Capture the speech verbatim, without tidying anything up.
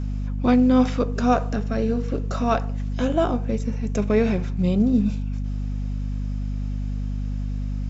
One North food court, Toa Payoh food court. A lot of places have. Toa Payoh have many.